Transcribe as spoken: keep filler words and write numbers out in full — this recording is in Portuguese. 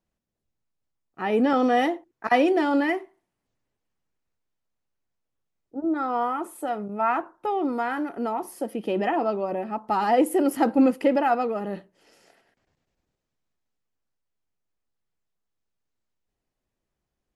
Aí não, né? Aí não, né? Nossa, vá tomar. no- Nossa, fiquei brava agora. Rapaz, você não sabe como eu fiquei brava agora.